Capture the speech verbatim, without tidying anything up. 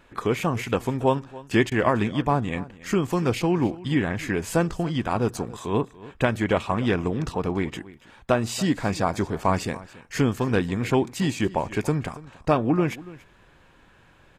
可上市的风光。截至二零一八年，顺丰的收入依然是三通一达的总和，占据着行业龙头的位置。但细看下就会发现，顺丰的营收继续保持增长，但无论是